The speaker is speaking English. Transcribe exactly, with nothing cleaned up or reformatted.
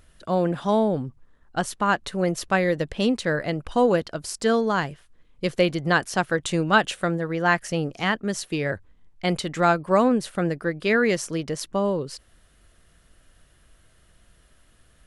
own home, a spot to inspire the painter and poet of still life, if they did not suffer too much from the relaxing atmosphere, and to draw groans from the gregariously disposed.